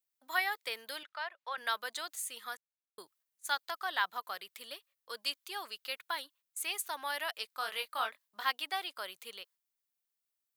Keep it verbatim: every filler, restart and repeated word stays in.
ଉଭୟ ତେନ୍ଦୁଲକର ଓ ନବଜୋତ ସିଂହ ସିନ୍ଧୁ ଶତକ ଲାଭ କରିଥିଲେ ଓ ଦ୍ୱିତୀୟ ୱିକେଟ୍ ପାଇଁ ସେ ସମୟର ଏକ ରେକର୍ଡ ଭାଗିଦାରୀ କରିଥିଲେ।